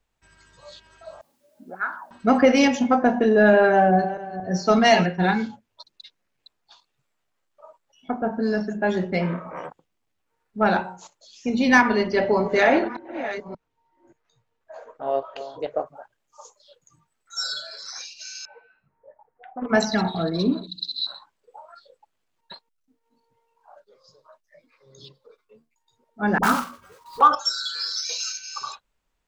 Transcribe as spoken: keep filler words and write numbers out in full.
ممكن دي مش نحطها في السومير مثلا، نحطها في في الباج الثاني. فوالا نجي نعمل الديابو نتاعي. اوكي فورماسيون اون لين. فوالا